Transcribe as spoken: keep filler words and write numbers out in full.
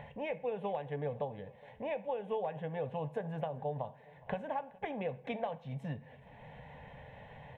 你也不能说完全没有动员，你也不能说完全没有做政治上的攻防，可是他并没有跟到极致。